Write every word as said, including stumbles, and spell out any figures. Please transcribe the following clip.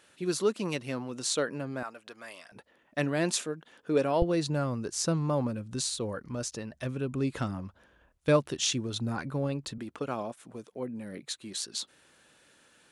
He was looking at him with a certain amount of demand, and Ransford, who had always known that some moment of this sort must inevitably come, felt that she was not going to be put off with ordinary excuses.